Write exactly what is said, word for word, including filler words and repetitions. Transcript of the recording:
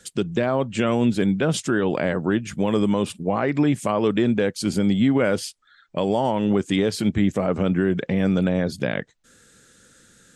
The Dow Jones Industrial Average, one of the most widely followed indexes in the U S, along with the S and P five hundred and the NASDAQ.